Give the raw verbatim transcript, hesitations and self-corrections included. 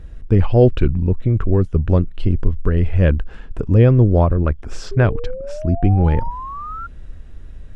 They halted, looking towards the blunt cape of Bray Head that lay on the water like the snout of a sleeping whale.